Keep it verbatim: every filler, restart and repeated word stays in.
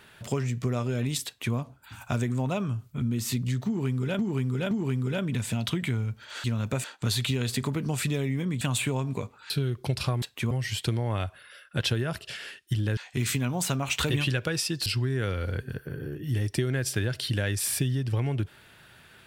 proche du polar réaliste, tu vois, avec Van Damme, mais c'est que du coup Ringo Lam ou Ringo Lam ou Ringo Lam il a fait un truc euh, qu'il en a pas fait, enfin c'est qu'il est resté complètement fidèle à lui-même et qu'il fait un surhomme quoi. Ce contrairement tu vois justement à à Choyark, il l'a... et finalement ça marche très et bien. Et puis il a pas essayé de jouer, euh, euh, il a été honnête, c'est-à-dire qu'il a essayé de vraiment de